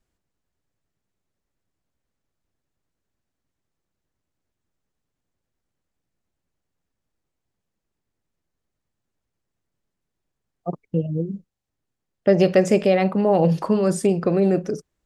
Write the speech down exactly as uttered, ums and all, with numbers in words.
Ok. Pues yo pensé que eran como, como cinco minutos.